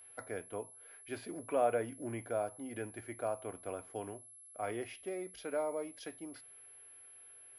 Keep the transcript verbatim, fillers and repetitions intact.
Také to, že si ukládají unikátní identifikátor telefonu a ještě jej předávají třetím.